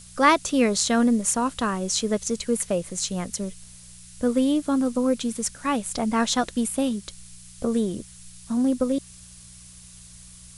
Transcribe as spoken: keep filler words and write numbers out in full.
Glad tears shone in the soft eyes she lifted to his face as she answered, "Believe on the Lord Jesus Christ, and thou shalt be saved. Believe, only believe."